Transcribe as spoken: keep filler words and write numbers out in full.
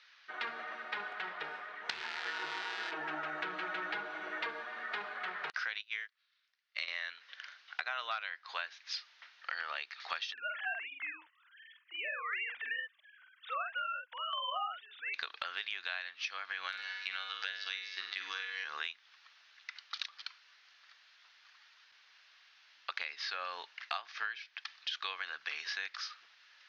Credit here, and I got a lot of requests, or like questions. Like a, a video guide and show everyone, you know, the best ways to do it, really. Okay, so I'll first just go over the basics.